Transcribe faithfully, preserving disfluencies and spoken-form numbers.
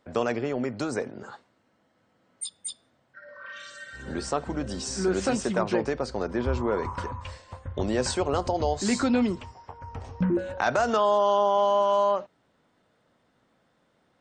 Dans la grille, on met deux N. Le cinq ou le dix? Le, le cinq, dix est argenté parce qu'on a déjà joué avec. On y assure l'intendance. L'économie. Ah bah non!